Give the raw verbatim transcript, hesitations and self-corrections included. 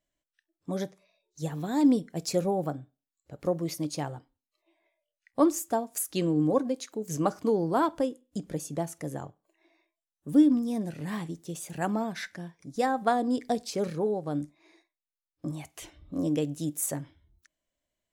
Может, я вами очарован? Попробую сначала. Он встал, вскинул мордочку, взмахнул лапой и про себя сказал: «Вы мне нравитесь, ромашка, я вами очарован». Нет, не годится.